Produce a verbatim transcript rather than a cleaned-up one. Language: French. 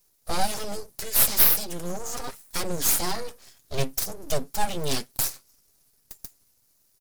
Paul tout ceci de Louvre, à nous seuls, le truc de Polignac.